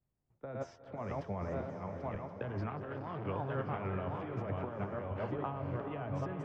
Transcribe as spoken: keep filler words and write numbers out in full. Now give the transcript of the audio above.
That's twenty twenty. You know, twenty. That is not very long ago. Never mind. I don't know. Feels like forever ago. Um, yeah. Since